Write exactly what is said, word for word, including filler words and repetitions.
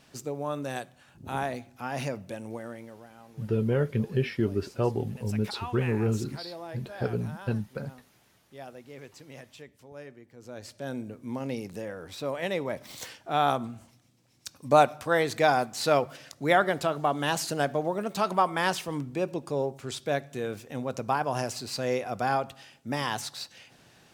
is the one that I I have been wearing around. The American issue of this album omits Ring of Roses like and that, Heaven huh? and Back. No. Yeah, they gave it to me at Chick-fil-A because I spend money there. So anyway, um, but praise God. So we are going to talk about Mass tonight, but we're going to talk about Mass from a biblical perspective and what the Bible has to say about masks.